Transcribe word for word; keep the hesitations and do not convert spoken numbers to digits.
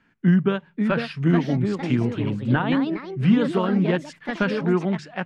über, über Verschwörungstheorien. Nein, Nein, wir sollen jetzt Verschwörungserzählungen